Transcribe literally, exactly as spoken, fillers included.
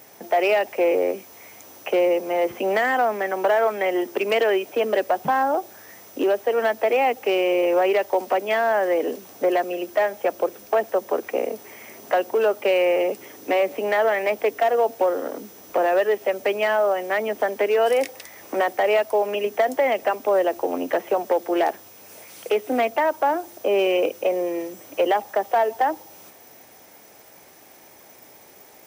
La tarea que, que me designaron, me nombraron el primero de diciembre pasado, y va a ser una tarea que va a ir acompañada del, de la militancia, por supuesto, porque calculo que me designaron en este cargo por, por haber desempeñado en años anteriores una tarea como militante en el campo de la comunicación popular. Es una etapa eh, en el A F C A Salta